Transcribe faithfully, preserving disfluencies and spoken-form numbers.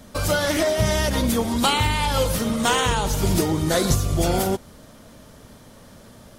Your miles and miles for no nice warm